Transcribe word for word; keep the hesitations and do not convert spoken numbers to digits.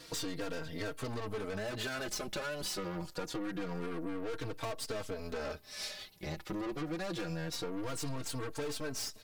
So you gotta you gotta put a little bit of an edge on it sometimes. So that's what we're doing. We're we're working the pop stuff, and uh, you had to put a little bit of an edge on there. So we went some with some replacements.